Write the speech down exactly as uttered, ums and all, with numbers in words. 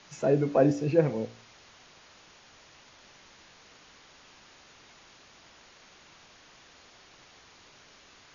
Sair do Paris Saint-Germain.